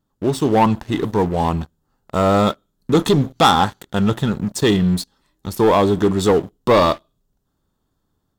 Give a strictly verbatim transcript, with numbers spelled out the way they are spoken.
Walsall one, Peterborough one. Uh, looking back and looking at the teams, I thought that was a good result, but